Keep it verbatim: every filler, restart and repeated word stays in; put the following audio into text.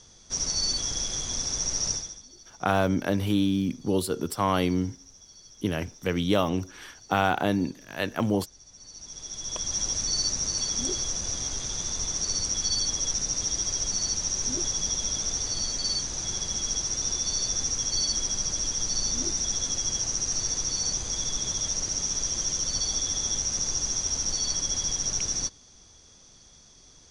Um, and he was at the time, you know, very young, uh, and, and and was.